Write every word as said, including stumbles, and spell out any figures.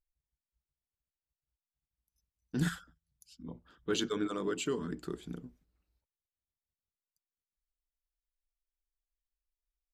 C'est bon. Ouais, j'ai dormi dans la voiture avec toi, finalement.